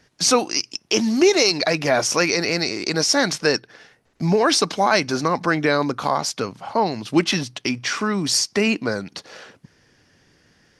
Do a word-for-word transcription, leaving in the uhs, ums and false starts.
So admitting, I guess, like in, in in a sense that more supply does not bring down the cost of homes, which is a true statement.